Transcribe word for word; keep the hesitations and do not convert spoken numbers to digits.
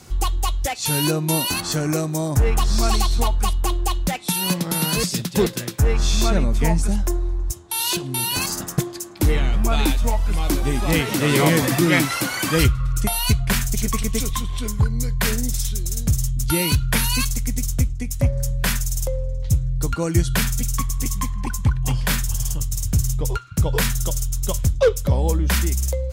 Shalomo, Shalomo. Siamo gangsta. Hey, hey, hey, hey, hey. Tick, tick, tick, tick, tick, tick. Jay, tick, tick, tick, tick, tick, tick, tick. Gogolius, tick, tick, tick, tick, tick, tick, tick. Go, go, go, go, Gogolius, tick.